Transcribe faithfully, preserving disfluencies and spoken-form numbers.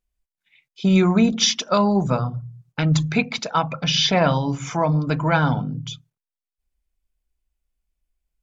He reached over and picked up a shell from the ground.